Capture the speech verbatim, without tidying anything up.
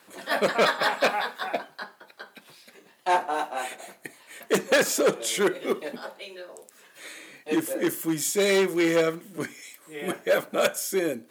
That's so true. I know. If if we say we have we, yeah. we have not sinned,